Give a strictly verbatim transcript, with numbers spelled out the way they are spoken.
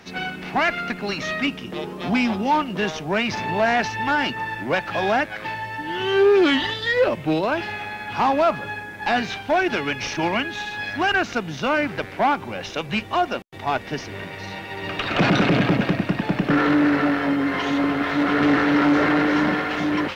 Practically speaking, we won this race last night, recollect? Yeah, boss. However, as further insurance, let us observe the progress of the other participants.